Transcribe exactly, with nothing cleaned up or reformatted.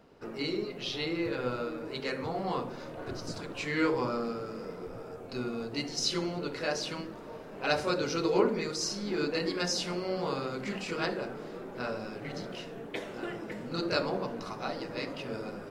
Et j'ai euh, également une petite structure euh, de, d'édition, de création, à la fois de jeux de rôle, mais aussi euh, d'animation euh, culturelle, euh, ludique. Euh, notamment, bah, on travaille avec... Euh,